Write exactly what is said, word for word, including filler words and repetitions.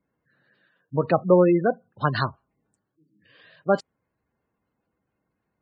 Một cặp đôi rất hoàn hảo. Và